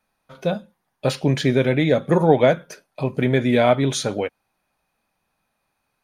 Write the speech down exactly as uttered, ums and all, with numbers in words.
L'acte es consideraria prorrogat el primer dia hàbil següent.